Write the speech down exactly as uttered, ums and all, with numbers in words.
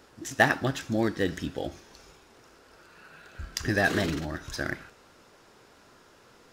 It's that much more dead people. That many more, sorry.